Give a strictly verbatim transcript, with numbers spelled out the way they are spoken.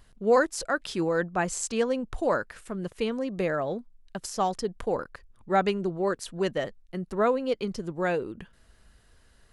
Warts are cured by stealing pork from the family barrel of salted pork, rubbing the warts with it, and throwing it into the road.